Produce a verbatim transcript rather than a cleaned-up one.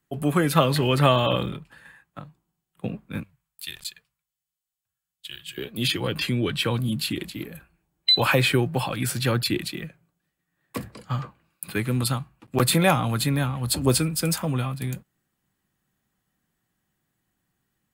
我不会唱说唱啊，公嗯，姐姐，姐姐，你喜欢听我教你姐姐？我害羞，不好意思叫姐姐啊，所以跟不上。我尽量啊，我尽量，我我真真唱不了这个。